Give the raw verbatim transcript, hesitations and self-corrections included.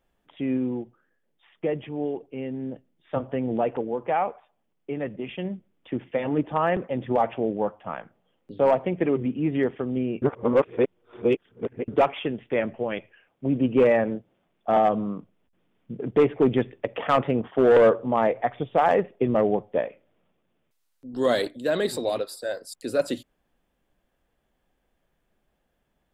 to schedule in something like a workout in addition to family time and to actual work time. So I think that it would be easier for me from a deduction standpoint. We began um, basically just accounting for my exercise in my work day. Right. That makes a lot of sense because that's a